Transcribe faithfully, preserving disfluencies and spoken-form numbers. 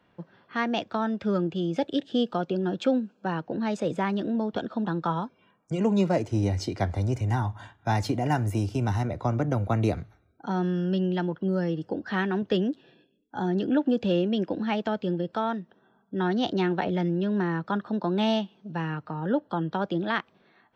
Hai mẹ con thường thì rất ít khi có tiếng nói chung và cũng hay xảy ra những mâu thuẫn không đáng có. Những lúc như vậy thì chị cảm thấy như thế nào? Và chị đã làm gì khi mà hai mẹ con bất đồng quan điểm? Uh, mình là một người thì cũng khá nóng tính. Uh, những lúc như thế mình cũng hay to tiếng với con. Nói nhẹ nhàng vài lần nhưng mà con không có nghe và có lúc còn to tiếng lại.